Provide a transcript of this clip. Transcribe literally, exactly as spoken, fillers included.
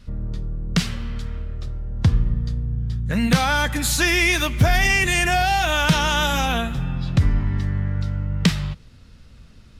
And I can see the pain in us.